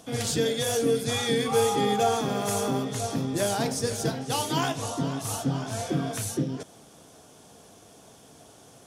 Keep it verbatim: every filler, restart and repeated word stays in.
میشه یه روزی بگیرم یه عکس